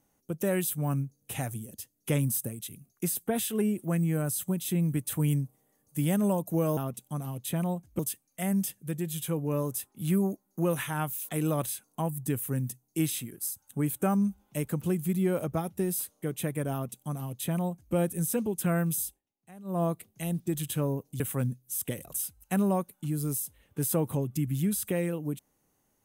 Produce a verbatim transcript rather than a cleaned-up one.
But there is one caveat: gain staging. Especially when you are switching between the analog world on our channel and the digital world, you will have a lot of different issues. We've done a complete video about this, go check it out on our channel. But in simple terms, analog and digital different scales. Analog uses the so-called D B U scale, which